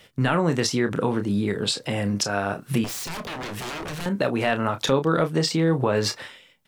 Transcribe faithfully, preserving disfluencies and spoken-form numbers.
not only this year, but over the years. And uh, the sample review event that we had in October of this year was